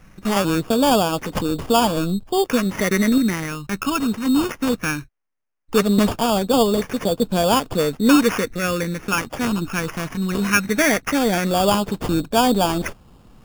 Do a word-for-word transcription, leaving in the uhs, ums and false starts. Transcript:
Power for low-altitude flying, Hawkins said in an email, according to the newspaper. Given this, our goal is to take a proactive leadership role in the flight training process, and we have developed our own low-altitude guidelines.